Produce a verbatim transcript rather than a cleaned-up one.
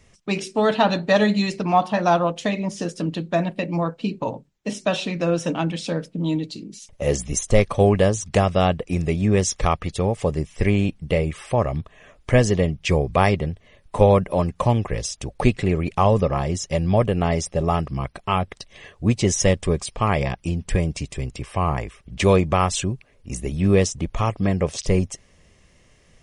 We explored how to better use the multilateral trading system to benefit more people, especially those in underserved communities. As the stakeholders gathered in the U S Capitol for the three-day forum, President Joe Biden called on Congress to quickly reauthorize and modernize the Landmark Act, which is set to expire in twenty twenty-five. Joy Basu is the U S Department of State